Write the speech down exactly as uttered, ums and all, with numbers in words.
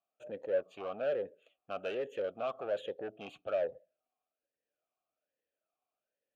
акціонери надається однакова сукупність прав.